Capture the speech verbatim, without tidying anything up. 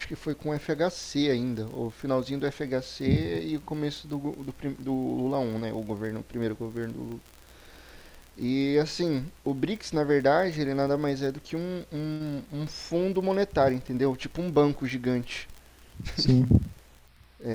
acho que foi com F H C ainda, o finalzinho do F H C e o começo do, do, do Lula um, né, o governo, o primeiro governo do Lula. E assim, o BRICS, na verdade, ele nada mais é do que um, um, um fundo monetário, entendeu? Tipo um banco gigante. Sim. é,